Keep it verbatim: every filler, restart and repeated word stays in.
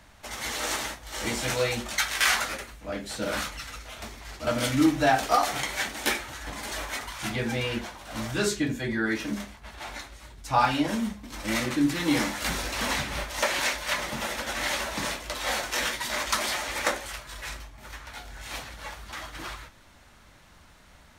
Basically, like so. But I'm going to move that up to give me this configuration. Tie in and continue.